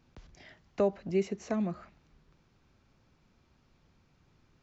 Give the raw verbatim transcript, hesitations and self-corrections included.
топ десять самых